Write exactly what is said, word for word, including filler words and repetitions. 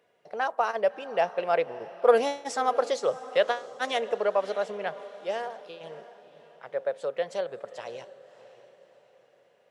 Kenapa Anda pindah ke lima ribu? Produknya sama persis loh. Saya tanya nih ke beberapa peserta seminar. Ya, yang ada Pepsodent saya lebih percaya.